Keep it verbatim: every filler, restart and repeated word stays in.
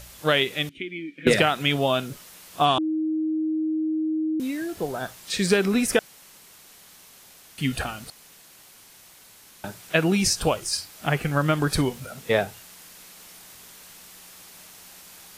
right? And Katie has yeah. gotten me one. Um, year the last, she's at least got a few times. At least twice. I can remember two of them. Yeah.